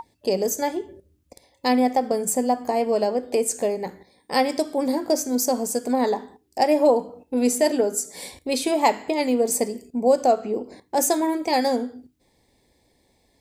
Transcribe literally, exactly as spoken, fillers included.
केलंच नाही. आणि आता बन्सलला काय बोलावं तेच कळेना आणि तो पुन्हा कसनुसं हसत म्हणाला, अरे हो विसरलोच, wish you happy anniversary both of you असं म्हणून त्यानं